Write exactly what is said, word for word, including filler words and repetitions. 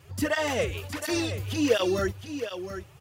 today. Today. Kia, where Kia, where